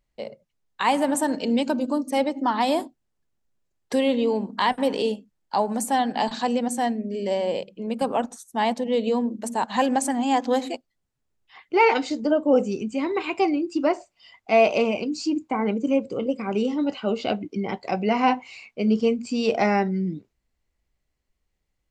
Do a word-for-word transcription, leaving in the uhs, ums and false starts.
عايزه مثلا الميك اب يكون ثابت معايا طول اليوم، اعمل ايه؟ او مثلا اخلي مثلا ال- الميك اب ارتست معايا طول اليوم، بس هل مثلا هي هتوافق؟ لا لا، مش الدرجه دي. انت اهم حاجه ان انت بس آه آه امشي بالتعليمات اللي هي بتقولك عليها. ما تحاولش قبل انك قبلها انك انت